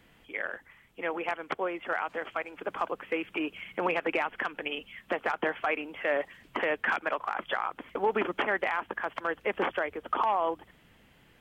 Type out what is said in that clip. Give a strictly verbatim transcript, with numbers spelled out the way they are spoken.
here. You know, we have employees who are out there fighting for the public safety, and we have the gas company that's out there fighting to, to cut middle-class jobs. We'll be prepared to ask the customers if a strike is called,